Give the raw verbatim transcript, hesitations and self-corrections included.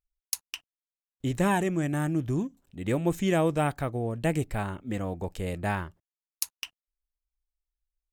Ithaa rimwe na nuthu nĩrĩo mũbira ũthakagwo ndagĩka mĩrongo kenda.